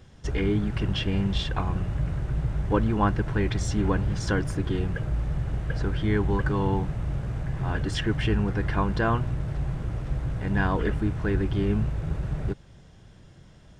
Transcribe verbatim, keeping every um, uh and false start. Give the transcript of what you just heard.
A, you can change um, what you want the player to see when he starts the game. So here we'll go uh, description with a countdown, and now if we play the game,